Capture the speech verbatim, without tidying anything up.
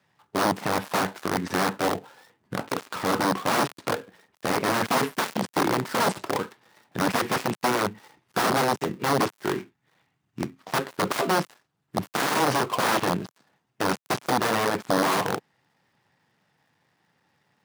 One can affect, for example, not the carbon price, but the energy efficiency in transport, energy efficiency in buildings and industry. You click the buttons and find those equations in a system dynamics model.